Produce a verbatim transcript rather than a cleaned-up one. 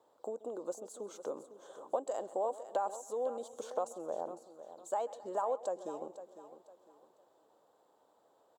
guten Gewissens zustimmen. Und der Entwurf darf so nicht beschlossen werden. Seid laut dagegen.